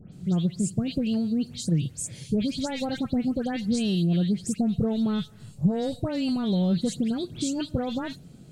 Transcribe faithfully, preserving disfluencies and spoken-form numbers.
novecentos e cinquenta e um, vinte e três. E a gente vai agora com a pergunta da Jane. Ela disse que comprou uma roupa em uma loja que não tinha prova